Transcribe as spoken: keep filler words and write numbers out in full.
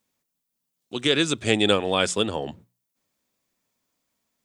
We'll get his opinion on Elias Lindholm.